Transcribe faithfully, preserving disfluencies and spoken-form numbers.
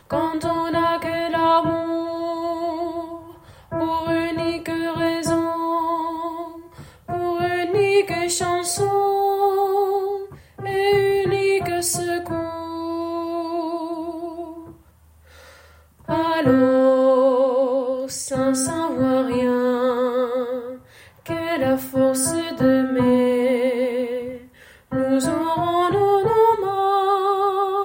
Quand on n'a que l'amour pour unique raison, pour unique chanson et unique secours, alors sans savoir rien, quelle la force d'aimer, nous aurons nos